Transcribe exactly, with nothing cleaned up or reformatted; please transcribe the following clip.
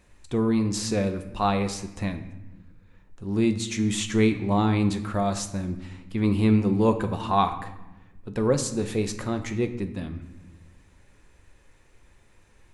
Historians said of Pius X, the lids drew straight lines across them, giving him the look of a hawk, but the rest of the face contradicted them.